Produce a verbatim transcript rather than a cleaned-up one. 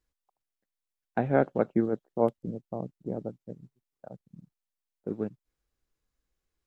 I heard what you were talking about the other day regarding the wind.